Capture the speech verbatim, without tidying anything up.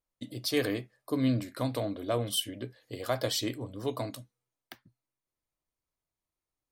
Thiéré, commune du canton de Laon-Sud, est rattachée au nouveau canton.